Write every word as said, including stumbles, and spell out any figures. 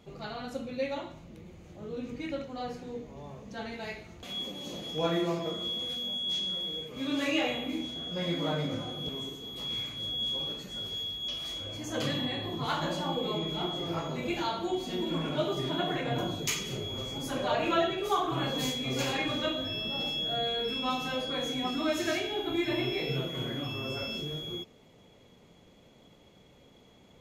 खाना वाना सब मिलेगा और वो रुकी तो थोड़ा इसको जाने लायक वाली काम कर। ये तो नहीं आई होंगी। नहीं, पुरानी है। बहुत अच्छे सर्जन अच्छे सर्जन है तो हाथ अच्छा होगा उनका, लेकिन आपको प्रोटोकॉल तो सिखाना पड़ेगा ना। सरकारी वाले में क्यों आप लोग रहते हैं कि सरकारी मतलब जो काम है उसको ऐसे ही हम लोग ऐसे करेंगे और कभी रहेंगे।